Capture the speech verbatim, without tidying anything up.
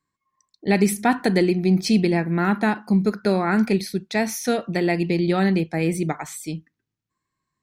La disfatta dell'Invincibile Armata comportò anche il successo della ribellione dei Paesi Bassi.